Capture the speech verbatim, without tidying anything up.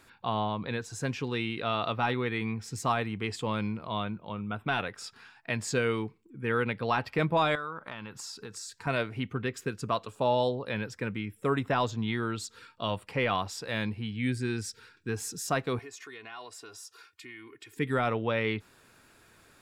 Um, and it's essentially uh, evaluating society based on on on mathematics. And so they're in a galactic empire, and it's it's kind of he predicts that it's about to fall, and it's going to be thirty thousand years of chaos. And he uses this psychohistory analysis to to figure out a way